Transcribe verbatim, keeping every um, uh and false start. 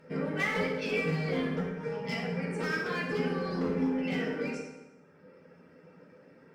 Every time I do, every